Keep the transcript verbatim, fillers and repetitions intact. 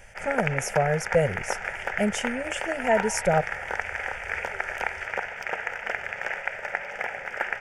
climb as far as Betty's, and she usually had to stop